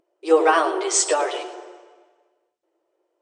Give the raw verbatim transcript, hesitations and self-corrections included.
Your round is starting.